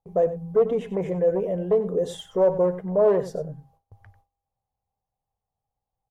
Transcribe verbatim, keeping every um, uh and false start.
by British missionary and linguist Robert Morrison.